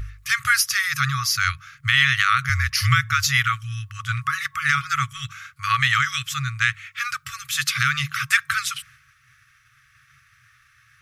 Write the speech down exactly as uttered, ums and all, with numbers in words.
템플스테이 다녀왔어요. 매일 야근에 주말까지 일하고 뭐든 빨리빨리 하느라고 마음에 여유가 없었는데 핸드폰 없이 자연이 가득한 숲